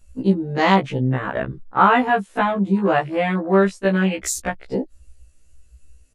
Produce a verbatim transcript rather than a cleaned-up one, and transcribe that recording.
Imagine, madam, I have found you a hair worse than I expected.